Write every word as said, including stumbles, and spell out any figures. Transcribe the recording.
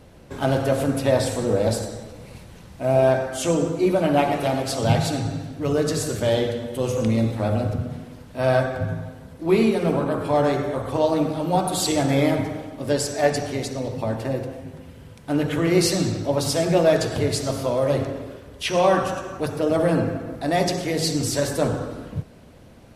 And a different test for the rest. Uh, so even in academic selection, religious divide does remain prevalent. Uh, we in the Worker Party are calling and want to see an end of this educational apartheid and the creation of a single education authority charged with delivering an education system